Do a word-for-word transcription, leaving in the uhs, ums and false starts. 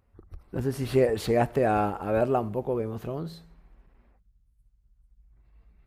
No sé si lle- llegaste a, a verla un poco, Game of Thrones.